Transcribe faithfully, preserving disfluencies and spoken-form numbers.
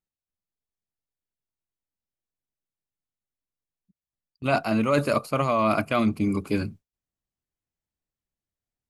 لا، انا دلوقتي اكثرها اكاونتنج وكده.